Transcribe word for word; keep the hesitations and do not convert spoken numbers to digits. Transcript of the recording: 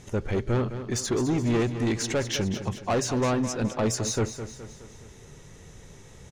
The paper is to alleviate the extraction of isolines and isosurfaces.